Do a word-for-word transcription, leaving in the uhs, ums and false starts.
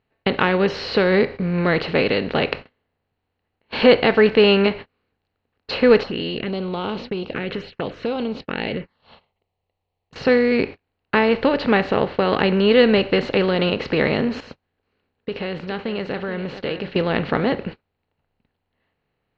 and I was so motivated, like hit everything to a T. And then last week I just felt so uninspired. So I thought to myself, well, I need to make this a learning experience, because nothing is ever a mistake if you learn from it.